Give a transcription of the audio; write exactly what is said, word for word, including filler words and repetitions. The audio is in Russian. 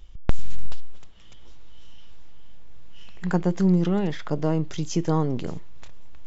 когда ты умираешь когда им претит ангел